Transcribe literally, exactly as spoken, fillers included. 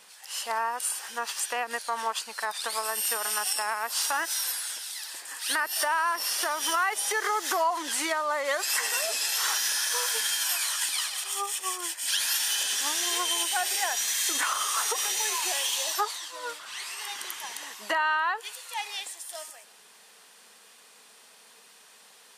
Сейчас наш постоянный помощник, автоволонтер Наташа. Наташа мастеру дом делает. Подряд. Да.